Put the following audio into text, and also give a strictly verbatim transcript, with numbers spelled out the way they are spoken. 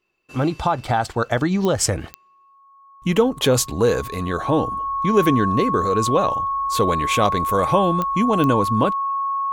Money Podcast wherever you listen. You don't just live in your home. You live in your neighborhood as well. So when you're shopping for a home, you want to know as much